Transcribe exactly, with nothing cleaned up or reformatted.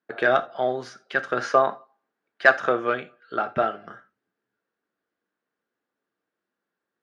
K onze quatre cent quatre-vingts La Palme